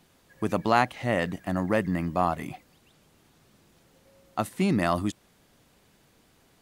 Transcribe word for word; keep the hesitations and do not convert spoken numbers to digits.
with a black head and a reddening body. A female whose